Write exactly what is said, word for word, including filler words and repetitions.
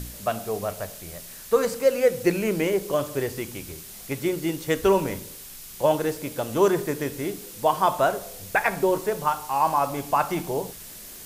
बन के उभर सकती है। तो इसके लिए दिल्ली में एक कॉन्स्पिरेसी की गई कि जिन जिन क्षेत्रों में कांग्रेस की कमजोर स्थिति थी वहां पर बैकडोर से आम आदमी पार्टी को